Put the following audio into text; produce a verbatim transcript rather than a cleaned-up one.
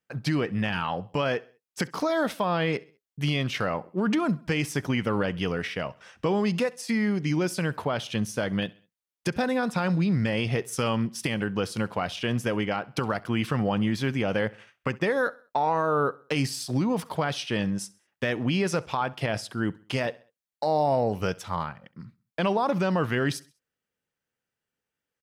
do it now, but to clarify the intro, we're doing basically the regular show. But when we get to the listener question segment, depending on time, we may hit some standard listener questions that we got directly from one user or the other. But there are a slew of questions that we as a podcast group get all the time. And a lot of them are very